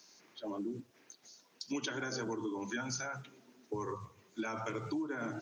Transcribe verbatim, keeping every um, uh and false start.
Yamalú. Muchas gracias por tu confianza, por la apertura